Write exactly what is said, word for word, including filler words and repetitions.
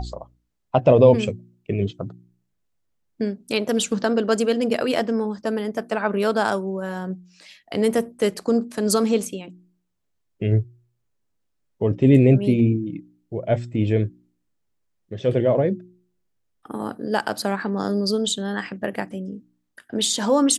الصراحه، حتى لو ده اوبشن مم. كني مش حابب. مم. يعني انت مش مهتم بالبودي بيلدينج قوي قد ما مهتم ان انت بتلعب رياضة او آم، ان انت ت- تكون في نظام هيلثي يعني. مم. قلت لي ان انت جميل. وقفتي جيم، مش ناوي ترجعي قريب؟ اه لا بصراحة ما ما اظنش ان انا احب ارجع تاني. مش هو مش